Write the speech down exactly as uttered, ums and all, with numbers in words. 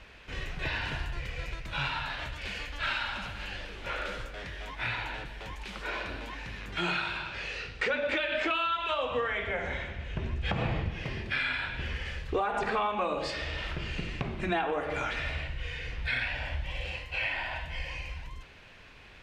Combo breaker. Lots of combos in that workout.